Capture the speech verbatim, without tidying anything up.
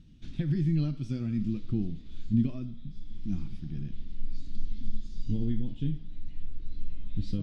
Every single episode I need to look cool. And you gotta... Nah, forget it. What are we watching? It's so